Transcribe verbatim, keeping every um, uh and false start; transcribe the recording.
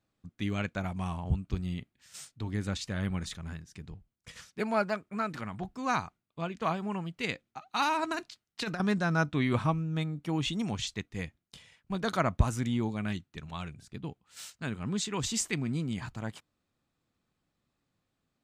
って言われたら、まあ本当に土下座して謝るしかないんですけど、でもまあな、なんていうかな、僕は割とああいうものを見て、ああなっちゃダメだなという反面教師にもしてて、まあ、だからバズりようがないっていうのもあるんですけど、なんていうかな、むしろシステムにに働き